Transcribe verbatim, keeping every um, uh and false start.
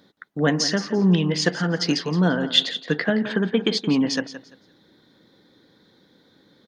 When several municipalities were merged, the code for the biggest municipality